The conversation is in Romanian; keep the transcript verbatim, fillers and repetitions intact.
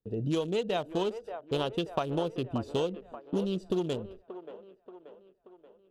Diomede a fost, în acest faimos episod, un instrument.